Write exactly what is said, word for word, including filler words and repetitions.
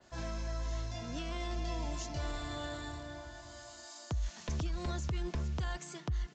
не нужна. Откинула спинку в такси,